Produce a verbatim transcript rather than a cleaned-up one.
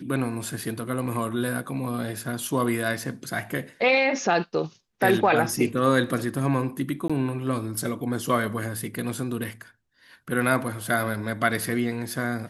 Bueno, no sé, siento que a lo mejor le da como esa suavidad, ese, ¿sabes qué? Exacto, tal El cual así. pancito, el pancito de jamón típico uno lo- se lo come suave, pues así que no se endurezca. Pero nada, pues, o sea, me, me parece bien esa,